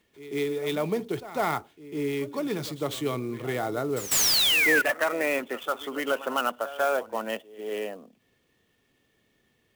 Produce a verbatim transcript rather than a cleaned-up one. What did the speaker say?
El, el aumento está. Eh, ¿Cuál es la situación real, Alberto? Sí, la carne empezó a subir la semana pasada con este